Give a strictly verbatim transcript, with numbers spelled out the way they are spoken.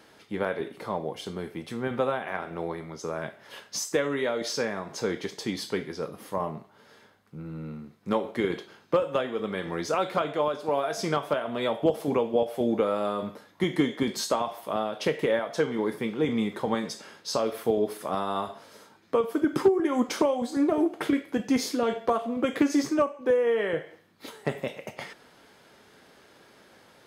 you've had it, you can't watch the movie. Do you remember that? How annoying was that? Stereo sound too, just two speakers at the front. Mm, not good, but they were the memories. Okay guys, right, that's enough out of me. I've waffled, I've waffled. Um, good, good, good stuff. Uh, check it out, tell me what you think, leave me your comments, so forth. Uh, but for the poor little trolls, don't click the dislike button because it's not there.